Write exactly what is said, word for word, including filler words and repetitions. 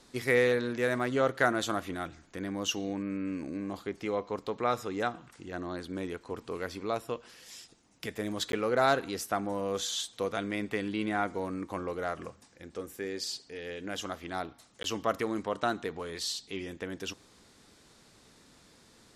Dije, el día de Mallorca no es una final. Tenemos un, un objetivo a corto plazo ya, que ya no es medio, corto, casi plazo, que tenemos que lograr y estamos totalmente en línea con, con lograrlo. Entonces, eh, no es una final. ¿Es un partido muy importante? Pues evidentemente es un